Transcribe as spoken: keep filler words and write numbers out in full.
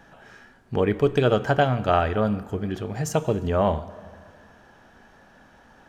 뭐 리포트가 더 타당한가 이런 고민을 조금 했었거든요.